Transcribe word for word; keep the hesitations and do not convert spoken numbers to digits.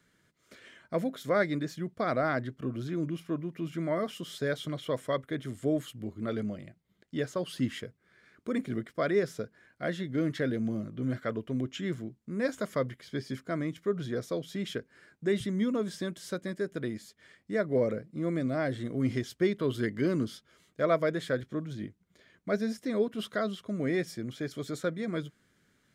A Volkswagen decidiu parar de produzir um dos produtos de maior sucesso na sua fábrica de Wolfsburg, na Alemanha, e a salsicha. Por incrível que pareça, a gigante alemã do mercado automotivo, nesta fábrica especificamente, produzia a salsicha desde mil novecentos e setenta e três, e agora, em homenagem ou em respeito aos veganos, ela vai deixar de produzir. Mas existem outros casos como esse, não sei se você sabia, mas